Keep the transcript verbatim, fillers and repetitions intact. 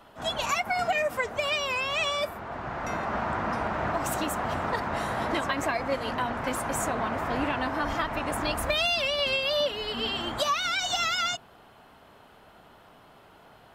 everywhere for this! Oh, excuse me. No, I'm sorry, really. Um, this is so wonderful. You don't know how happy this makes me!